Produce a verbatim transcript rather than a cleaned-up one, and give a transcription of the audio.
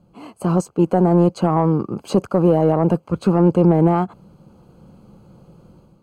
sa ho spýta na niečo a on všetko vie a ja len tak počúvam tie mená.